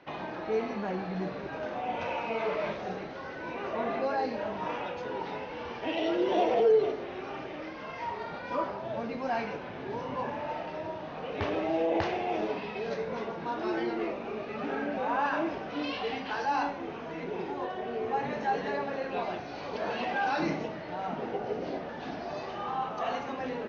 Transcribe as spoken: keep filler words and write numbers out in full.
तेरी भाई forty four आई चालीस चालीस का